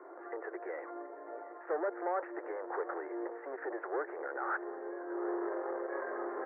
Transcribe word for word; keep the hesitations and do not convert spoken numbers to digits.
into the game. So let's launch the game quickly and see if it is working or not.